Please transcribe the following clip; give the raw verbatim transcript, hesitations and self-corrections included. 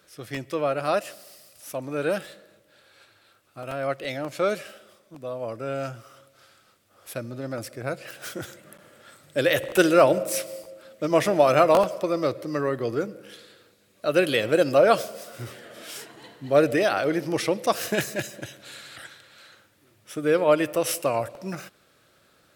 Så fint å være her, sammen med dere. Her har jeg vært en gang før, og da var det fem hundre mennesker her. Eller et eller annet. Hvem var som var her da, på det møtet med Roy Godwin? Ja, dere lever enda, ja. Bare det er jo litt morsomt, da. Så det var litt av starten.